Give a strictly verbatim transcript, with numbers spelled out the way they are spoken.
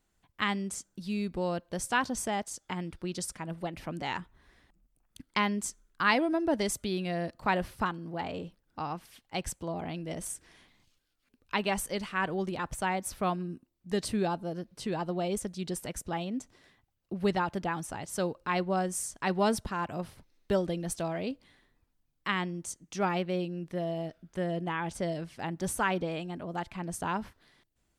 And you bought the starter set, and we just kind of went from there. And I remember this being a quite a fun way of exploring this. I guess it had all the upsides from the two other the two other ways that you just explained, without the downside. So I was I was part of building the story and driving the the narrative and deciding and all that kind of stuff.